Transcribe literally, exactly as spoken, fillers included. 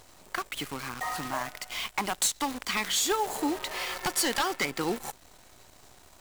kapje voor haar had gemaakt. En dat stond haar zo goed dat ze het altijd droeg.